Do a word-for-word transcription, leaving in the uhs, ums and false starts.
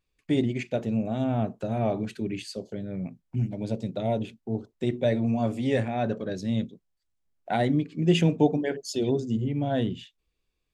perigos que tá tendo lá, tá? Alguns turistas sofrendo hum, alguns atentados por ter pego uma via errada, por exemplo. Aí me, me deixou um pouco meio receoso de ir, mas